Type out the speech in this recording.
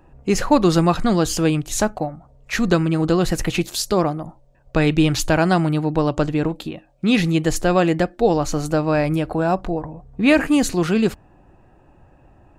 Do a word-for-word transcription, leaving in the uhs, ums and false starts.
и сходу замахнулась своим тесаком. Чудом мне удалось отскочить в сторону. По обеим сторонам у него было по две руки. Нижние доставали до пола, создавая некую опору. Верхние служили